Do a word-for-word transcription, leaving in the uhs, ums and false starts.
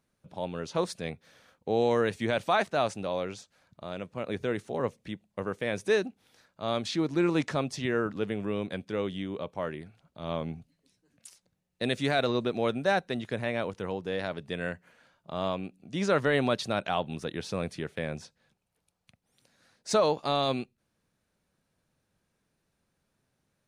Palmer is hosting. Or if you had five thousand dollars, uh, and apparently thirty-four of, peop- of her fans did, um, she would literally come to your living room and throw you a party. Um, and if you had a little bit more than that, then you could hang out with her whole day, have a dinner. Um, these are very much not albums that you're selling to your fans. So, um,